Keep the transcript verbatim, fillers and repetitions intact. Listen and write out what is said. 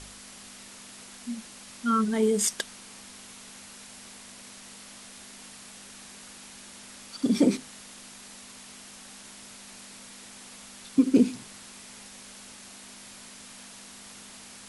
हाँ, हाईएस्ट।